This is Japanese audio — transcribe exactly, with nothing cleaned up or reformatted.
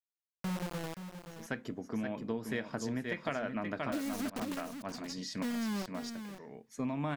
さっき僕も同棲始めてからなんだかんだなんだかんだ真面目にしましたけど、その前